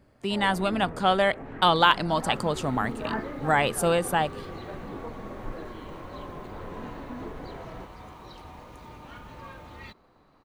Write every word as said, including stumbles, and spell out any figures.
Seen as women of color a lot in multicultural marketing, right? So it's like,